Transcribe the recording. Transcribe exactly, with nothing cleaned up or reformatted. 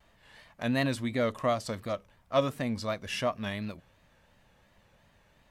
And then as we go across, I've got other things like the shot name that